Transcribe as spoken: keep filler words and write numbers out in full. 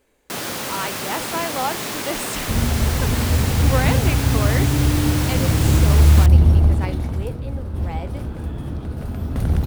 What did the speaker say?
I guess I launched this branding course, and it's so funny because I lit in red